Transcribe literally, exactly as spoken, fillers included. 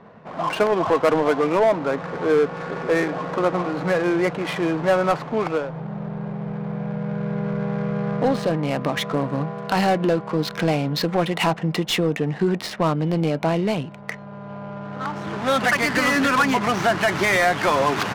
przewodu pokarmowego, żołądek, poza tym jakieś zmiany na skórze. Also near Boszkowo, I heard locals' claims of what had happened to children who had swum in the nearby lake. No takie normalnie po prostu takie jako